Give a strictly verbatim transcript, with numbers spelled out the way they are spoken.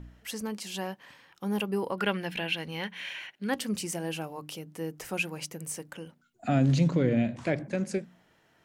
Przyznać, że one robią ogromne wrażenie. Na czym ci zależało, kiedy tworzyłeś ten cykl? A, dziękuję. Tak, ten cykl